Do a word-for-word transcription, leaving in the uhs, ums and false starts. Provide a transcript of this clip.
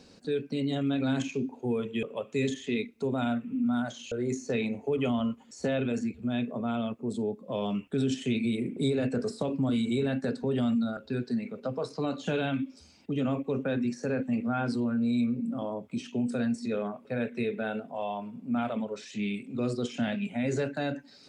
történjen, meglássuk, hogy a térség tovább más részein hogyan szervezik meg a vállalkozók a közösségi életet, a szakmai életet, hogyan történik a tapasztalatcsere. Ugyanakkor pedig szeretnénk vázolni a kis konferencia keretében a máramarosi gazdasági helyzetet,